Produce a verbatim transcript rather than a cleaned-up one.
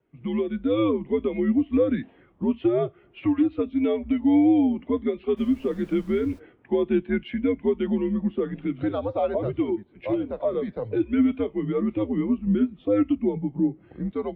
სრულად და თქვა მოიღოს ლარი, როცა სულიად საწინააღმდეგო თქვა განცხადებებს აკეთებენ, თქვა ეთერში და თქვა ეკონომიკურ საკითხებზე. ამიტომ მე ვეთანხმები, არ ვეთანხმები, ამას მე საერთოდ ვამბობ, რომ იმიტომ რომ